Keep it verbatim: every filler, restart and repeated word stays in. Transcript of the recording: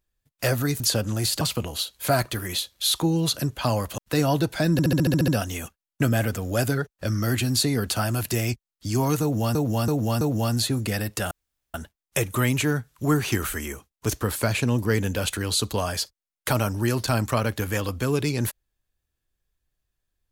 Everything suddenly stops. Hospitals, factories, schools, and power plants, they all depend on you. No matter the weather, emergency, or time of day, you're the one, the one, the one, the ones who get it done. At Grainger, we're here for you with professional-grade industrial supplies. Count on real-time product availability and